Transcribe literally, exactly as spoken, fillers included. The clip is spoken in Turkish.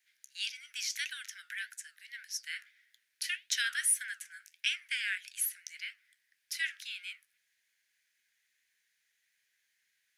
Yerini dijital ortama bıraktığı günümüzde Türk çağdaş sanatının en değerli isimleri Türkiye'nin